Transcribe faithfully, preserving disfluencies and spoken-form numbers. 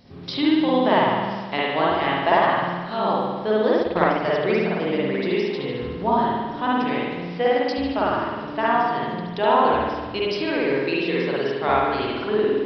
Two full baths and one half bath. Oh, the list price has recently been reduced to one hundred seventy-five thousand dollars. Interior features of this property include